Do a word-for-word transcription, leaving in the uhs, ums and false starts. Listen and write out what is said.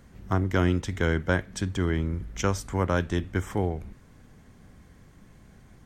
I'm going to go back to doing just what I did before.